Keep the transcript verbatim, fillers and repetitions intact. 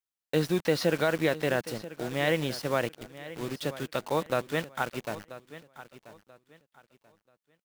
Ez dute ezer garbi ateratzen, umearen izebarekin, gurutzatutako datuen argitan.